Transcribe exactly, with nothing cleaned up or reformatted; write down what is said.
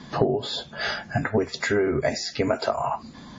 pause and withdrew a scimitar.